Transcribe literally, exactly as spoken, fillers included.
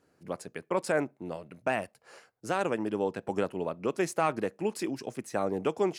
dvacet pět procent, not bad. Zároveň mi dovolte pogratulovat do Twista, kde kluci už oficiálně dokončili